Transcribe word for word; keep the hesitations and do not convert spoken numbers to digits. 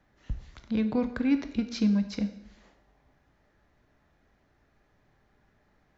егор крид и тимати